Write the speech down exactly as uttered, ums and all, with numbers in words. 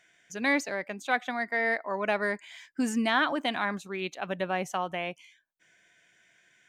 a nurse or a construction worker or whatever who's not within arm's reach of a device all day,